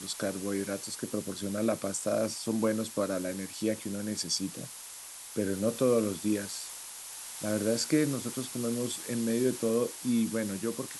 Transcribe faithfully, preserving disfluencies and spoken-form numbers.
Los carbohidratos que proporciona la pasta son buenos para la energía que uno necesita, pero no todos los días. La verdad es que nosotros comemos en medio de todo y bueno, yo porque